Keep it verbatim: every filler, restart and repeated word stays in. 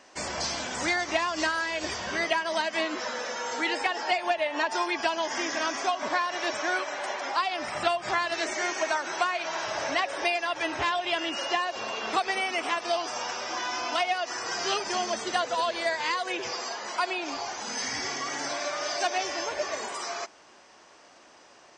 We're down nine. We're down eleven. We just got to stay with it, and that's what we've done all season. I'm so proud of this group. I am so proud of this group with our fight, next man up mentality. I mean, Steph coming in and having those layups, Sue doing what she does all year, Allie, I mean, it's amazing. Look at this.